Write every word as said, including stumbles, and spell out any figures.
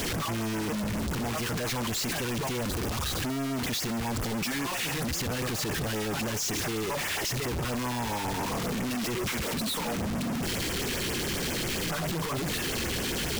de, comment dire, d'agents de sécurité un peu partout, que c'est moins tendu, mais c'est vrai que cette période-là, c'était, c'était vraiment une des plus